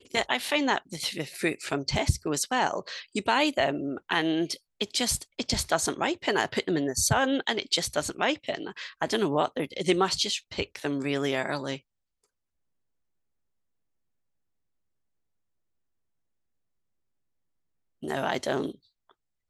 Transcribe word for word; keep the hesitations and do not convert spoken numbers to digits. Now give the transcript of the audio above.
I find that with fruit from Tesco as well. You buy them and it just it just doesn't ripen. I put them in the sun and it just doesn't ripen. I don't know what they're they must just pick them really early. No, I don't.